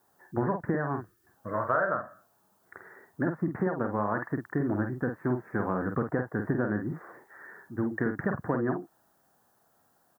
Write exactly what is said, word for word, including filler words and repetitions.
Bonjour Pierre. Bonjour Raphaël. Merci Pierre d'avoir accepté mon invitation sur le podcast César Nadis. Donc Pierre Poignant,